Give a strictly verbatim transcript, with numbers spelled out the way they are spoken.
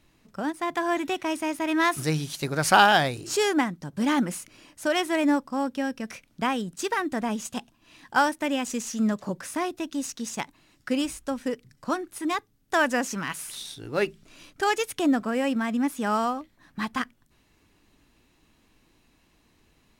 コンサートホールで開催されます。ぜひ来てください。シューマンとブラームスそれぞれの交響曲だいいちばんと題して、オーストリア出身の国際的指揮者クリストフ・コンツが登場します。すごい。当日券のご用意もありますよ。また